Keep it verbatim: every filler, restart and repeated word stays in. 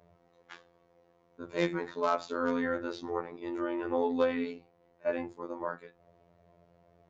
The pavement collapsed earlier this morning, injuring an old lady heading for the market.